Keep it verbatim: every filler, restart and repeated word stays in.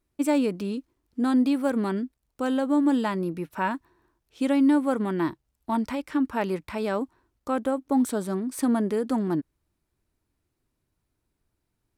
जायो दि नन्दिवर्मन पल्लवमल्लानि बिफा हिरन्यवर्मनआ अन्थाइ खाम्फा लिरथाइयाव कदव बंशजों सोमोन्दो दंमोन।